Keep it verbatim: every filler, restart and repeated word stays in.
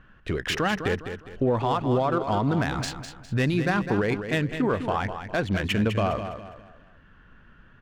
To extract it, pour hot water on the mass, then evaporate and purify as mentioned above.